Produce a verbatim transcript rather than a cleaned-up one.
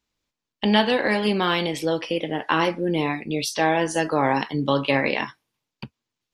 Another early mine is located at Ai Bunar near Stara Zagora in Bulgaria.